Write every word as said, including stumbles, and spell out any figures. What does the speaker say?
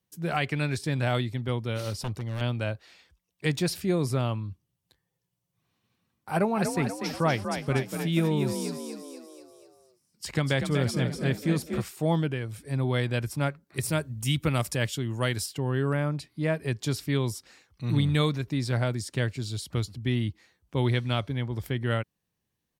I can understand how you can build a, a something around that. It just feels, um, I don't want to say trite, trite, but it but feels, it feels to come back to, to what I was saying, it feels performative in a way that it's not, it's not deep enough to actually write a story around yet. It just feels, mm-hmm. we know that these are how these characters are supposed to be, but we have not been able to figure out